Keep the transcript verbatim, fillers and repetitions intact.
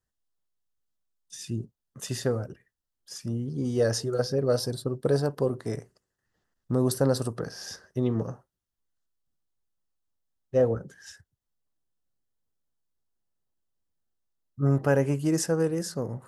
Sí, sí se vale. Sí, y así va a ser, va a ser sorpresa porque me gustan las sorpresas. Y ni modo, te aguantes. Mm, ¿Para qué quieres saber eso?